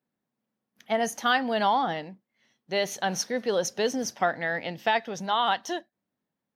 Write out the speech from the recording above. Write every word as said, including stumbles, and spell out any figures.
And as time went on, this unscrupulous business partner, in fact, was not